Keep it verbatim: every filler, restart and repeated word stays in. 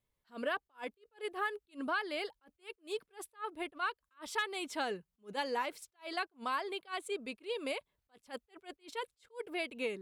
हमरा पार्टी परिधान किनबा लेल एतेक नीक प्रस्ताव भेटबाक आशा नहि छल मुदा लाइफस्टाइलक माल निकासी बिक्रीमे पचहत्तरि प्रतिशत छूट भेटि गेल।